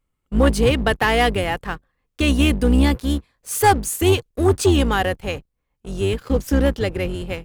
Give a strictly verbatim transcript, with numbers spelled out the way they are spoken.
مجھے بتایا گیا تھا کہ یہ دنیا کی سب سے اونچی عمارت ہے۔ یہ خوبصورت لگ رہی ہے!